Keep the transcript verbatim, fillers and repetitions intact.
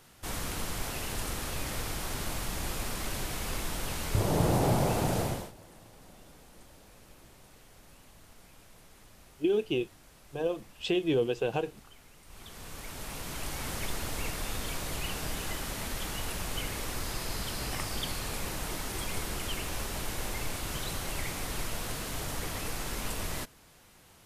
Diyor ki merhaba şey diyor mesela her